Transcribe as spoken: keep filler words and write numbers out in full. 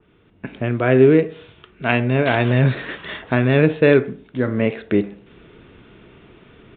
And by the way, I never, I never, I never said your make speed.